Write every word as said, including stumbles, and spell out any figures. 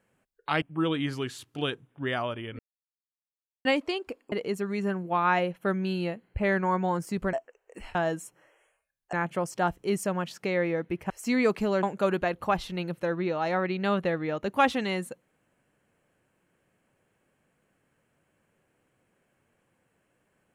I really easily split reality. And And I think it is a reason why, for me, paranormal and supernatural natural stuff is so much scarier, because serial killers don't go to bed questioning if they're real. I already know they're real. The question is,